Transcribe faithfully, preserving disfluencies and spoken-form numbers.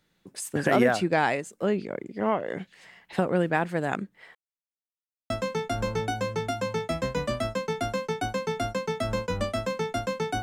Those other yeah. two guys, oh, yo, yo. I felt really bad for them.